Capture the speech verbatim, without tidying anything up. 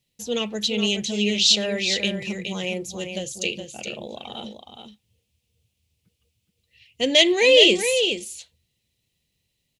an opportunity until you're sure you're in compliance with the state and federal law. And then raise.